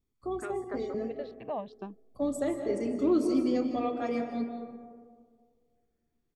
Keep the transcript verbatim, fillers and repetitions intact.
Com Por causa do cachorro, certeza, muita gente gosta. com certeza. Inclusive, eu colocaria com